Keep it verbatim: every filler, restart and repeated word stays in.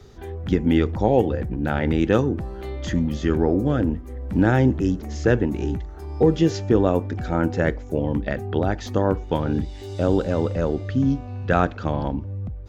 Give me a call at nine eight zero, two zero one, nine eight seven eight or just fill out the contact form at black star fund l l l p dot com.